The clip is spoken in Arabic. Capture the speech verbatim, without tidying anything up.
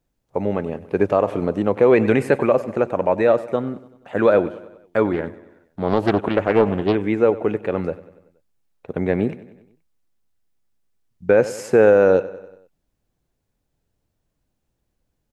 عموما يعني ابتديت اعرف المدينه وكده، واندونيسيا كلها اصلا طلعت على بعضيها اصلا حلوه قوي قوي يعني، مناظر وكل حاجه ومن غير فيزا وكل الكلام ده، كلام جميل. بس آه،